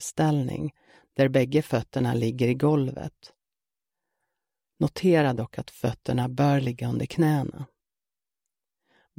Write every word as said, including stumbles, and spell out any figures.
uppställning där bägge fötterna ligger i golvet. Notera dock att fötterna bör ligga under knäna.